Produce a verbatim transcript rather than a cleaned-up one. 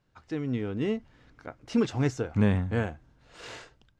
박재민 의원이 팀을 정했어요. 네. 예.